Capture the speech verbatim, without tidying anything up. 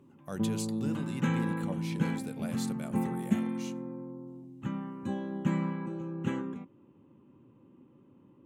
are just little itty-bitty car shows that last about three hours.